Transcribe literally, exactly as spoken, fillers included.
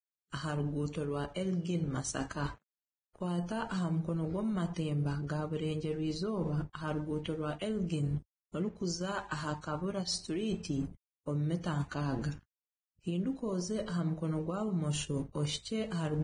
aha ruguuto rwa Elgin Masaka. Kwata aha mukono gw'omu matemba ga burengero izooba aha ruguuto rwa Elgin olukuza aha Kabura Street omu mita nkaaga. Hinduka oze aha mukono gwa bumosho oshike aha